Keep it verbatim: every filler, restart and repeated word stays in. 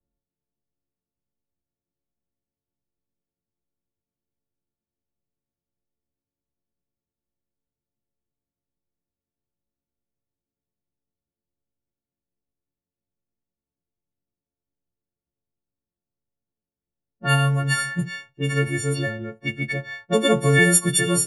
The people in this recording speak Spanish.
Otra podría escuchar